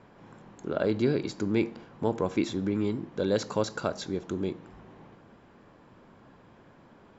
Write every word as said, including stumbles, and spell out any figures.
The idea is to make more profits we bring in, the less cost cuts we have to make.